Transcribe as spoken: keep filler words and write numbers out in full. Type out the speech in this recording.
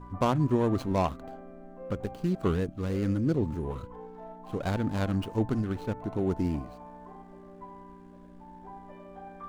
The bottom drawer was locked, but the key for it lay in the middle drawer, so Adam Adams opened the receptacle with ease.